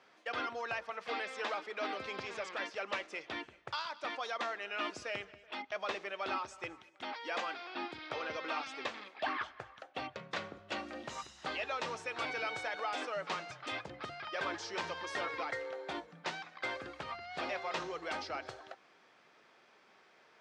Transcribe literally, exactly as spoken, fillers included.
Yeah, man, more life on the fullness here, Rafi, don't know King Jesus Christ, the Almighty. Heart of fire burning, you know what I'm saying? Ever living, everlasting. Yeah, man, I wanna go blasting. You don't know, send man alongside raw servant. Yeah, man, straight up to serve God. Whatever the road we are trod.